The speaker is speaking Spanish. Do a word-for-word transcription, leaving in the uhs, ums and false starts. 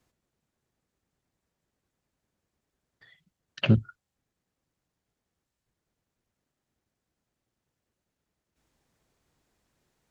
Cl-